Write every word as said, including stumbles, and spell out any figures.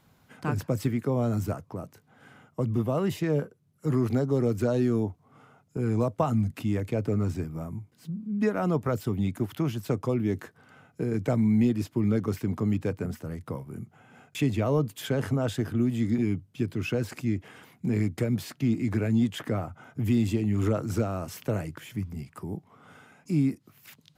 tak. spacyfikowana na zakład. Odbywały się różnego rodzaju łapanki, jak ja to nazywam. Zbierano pracowników, którzy cokolwiek tam mieli wspólnego z tym komitetem strajkowym. Siedziało trzech naszych ludzi, Pietruszewski, Kępski i Graniczka w więzieniu za strajk w Świdniku. I w